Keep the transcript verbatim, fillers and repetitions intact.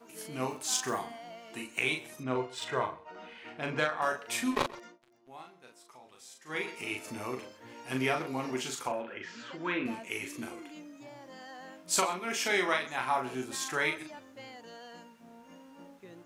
note strum, the eighth note strum. And there are two of them. One that's called a straight eighth note, and the other one which is called a swing eighth note. So I'm going to show you right now how to do the straight